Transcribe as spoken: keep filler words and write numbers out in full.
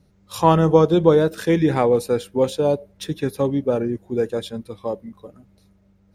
خانواده باید خیلی حواسش باشد چه کتابی برای کودکش انتخاب میکند.